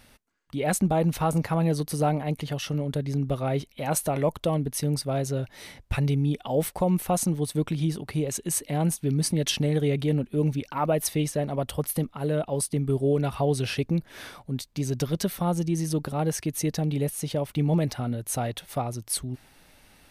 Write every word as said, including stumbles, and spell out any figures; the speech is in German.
Die ersten beiden Phasen kann man ja sozusagen eigentlich auch schon unter diesem Bereich erster Lockdown bzw. Pandemie-Aufkommen fassen, wo es wirklich hieß, okay, es ist ernst, wir müssen jetzt schnell reagieren und irgendwie arbeitsfähig sein, aber trotzdem alle aus dem Büro nach Hause schicken. Und diese dritte Phase, die Sie so gerade skizziert haben, die lässt sich ja auf die momentane Zeitphase zu.